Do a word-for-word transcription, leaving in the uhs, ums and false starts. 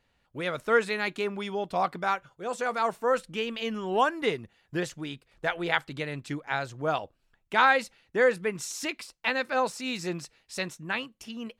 We have a Thursday night game we will talk about. We also have our first game in London this week that we have to get into as well. Guys, there has been six N F L seasons since nineteen